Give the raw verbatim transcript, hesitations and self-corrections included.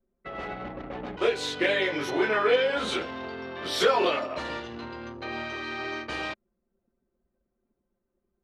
This game's winner is Zelda.